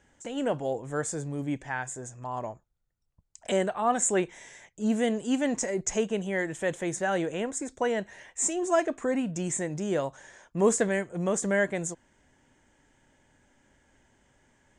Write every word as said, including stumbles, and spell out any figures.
sustainable versus MoviePass's model. And honestly, even even t taken here at face value, A M C's plan seems like a pretty decent deal. Most Amer most Americans